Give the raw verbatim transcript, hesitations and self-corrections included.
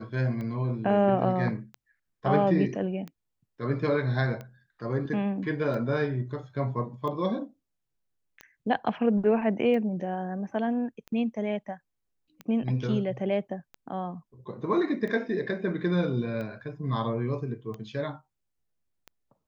انت فاهم ان هو اه البيتا اه الجامد. طب اه انت بيتا الجيم. طب انت اقول لك حاجه. طب انت مم. كده ده يكفي كام فرد؟ فرد واحد؟ لا، فرد واحد ايه يا ابني؟ ده مثلا اتنين تلاتة، اتنين اتنين اكيلة تلاته. تلاتة. اه. طب اقول لك، انت اكلت اكلت قبل كده ال- اكلت من العربيات اللي بتبقى في الشارع؟